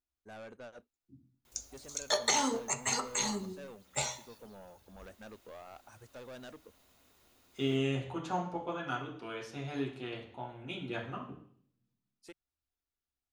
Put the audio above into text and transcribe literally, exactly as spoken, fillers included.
La verdad, yo siempre recomiendo el mundo de, no sé, un clásico como, como lo es Naruto. ¿Ha- ¿Has visto algo de Naruto? He escuchado un poco de Naruto, ese es el que es con ninjas, ¿no? Sí,